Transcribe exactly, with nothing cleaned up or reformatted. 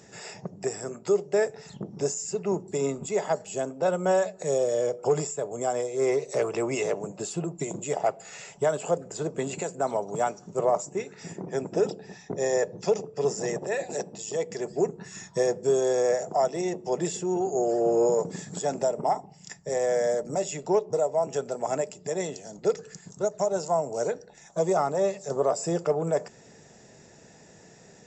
Di hindir de di sid û pêncî heb jandarma polîs hebûn yani ewlewî hebûn di sid û pêncî heb yani ji xwe di sid û pêncî kes nemabû yani bi rastî hindir pir pir zêde tije kiribûn bi alî polîs û jandarma me jî got biravan jandarmahanekî derê ji hindir bi parêzvan werin ev yani bi rastî qebûl nekirin.